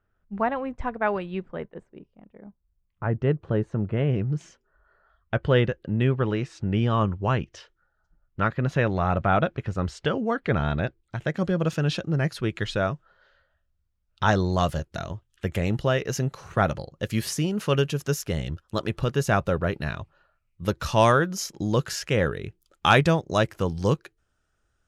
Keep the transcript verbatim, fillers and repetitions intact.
Why don't we talk about what you played this week, Andrew? I did play some games. I played new release Neon White. Not going to say a lot about it because I'm still working on it. I think I'll be able to finish it in the next week or so. I love it, though. The gameplay is incredible. If you've seen footage of this game, let me put this out there right now. The cards look scary. I don't like the look